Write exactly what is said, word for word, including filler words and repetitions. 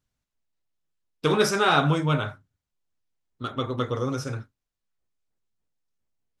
Tengo una escena muy buena. Me, me, me acordé de una escena.